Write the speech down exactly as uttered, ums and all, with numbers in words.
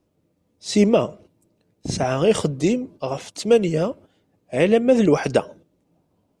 Sima tesɛa ixeddim ɣef ttmanya alamma d lweḥda.